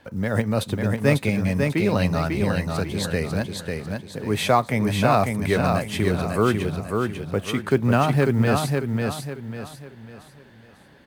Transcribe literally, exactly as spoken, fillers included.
Mary must have Mary been thinking have been and thinking feeling on hearing such a statement. A statement. It was shocking enough, shocking given enough, that she was a virgin, a virgin, but she could not have missed